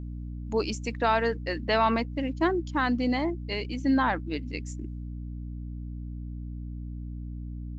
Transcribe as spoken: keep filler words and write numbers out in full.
bu istikrarı e, devam ettirirken kendine e, izinler vereceksin.